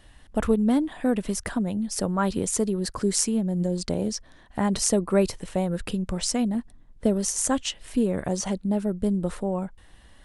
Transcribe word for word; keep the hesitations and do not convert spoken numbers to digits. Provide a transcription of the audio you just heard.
But when men heard of his coming, so mighty a city was Clusium in those days, and so great the fame of King Porsena, there was such fear as had never been before.